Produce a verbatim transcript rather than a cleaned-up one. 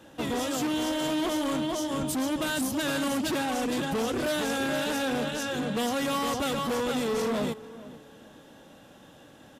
باشون تو بس منو کردی بره نایابم کنی